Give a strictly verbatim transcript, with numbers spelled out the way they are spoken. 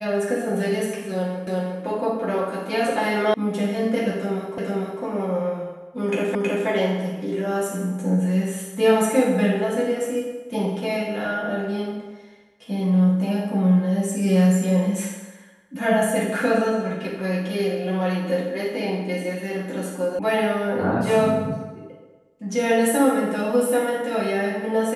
Digamos que son series que son, son un poco provocativas. Además, mucha gente lo toma, lo toma como un, ref, un referente y lo hace. Entonces, digamos que ver una serie así tiene que verla a alguien que no tenga como unas ideaciones para hacer cosas, porque puede que lo malinterprete y empiece a hacer otras cosas. Bueno, Ah, sí, yo, yo en este momento justamente voy a ver una